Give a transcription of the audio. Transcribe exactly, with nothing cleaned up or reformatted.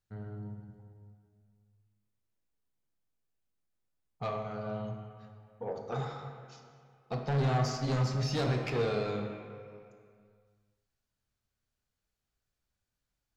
Euh, bon, attends, attends, il y a un, il y a un souci avec, euh,